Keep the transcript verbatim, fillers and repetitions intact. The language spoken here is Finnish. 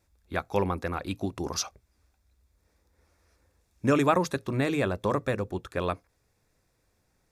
ja kolmantena ikuturso. Ne oli varustettu neljällä torpedoputkella